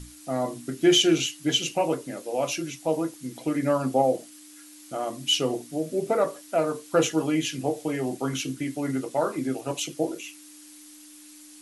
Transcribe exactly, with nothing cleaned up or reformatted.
Um, but this is this is public now. The lawsuit is public, including our involvement. Um, so we'll, we'll put up our press release, and hopefully it will bring some people into the party that'll help support us.